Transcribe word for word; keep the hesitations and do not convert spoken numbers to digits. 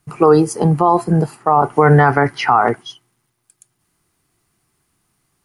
Employees involved in the fraud were never charged.